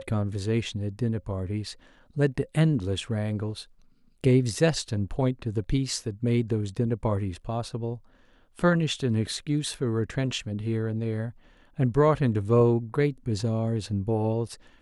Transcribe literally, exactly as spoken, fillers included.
conversation at dinner parties, led to endless wrangles, gave zest and point to the peace that made those dinner parties possible, furnished an excuse for retrenchment here and there, and brought into vogue great bazaars and balls